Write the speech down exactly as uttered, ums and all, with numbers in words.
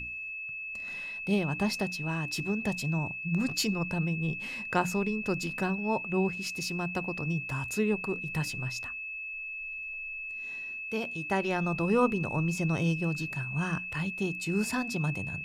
で、私たちは自分たちの無知のためにガソリンと時間を浪費してしまったことに脱力いたしました。で、イタリアの土曜日のお店の営業時間は大抵じゅうさんじまでなん